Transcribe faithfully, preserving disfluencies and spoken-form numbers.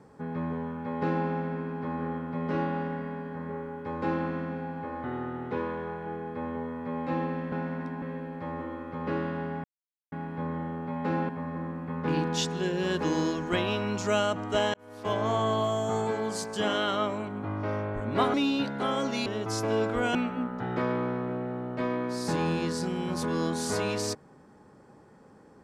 Each little raindrop that falls down remind me only it's the ground. Seasons will cease.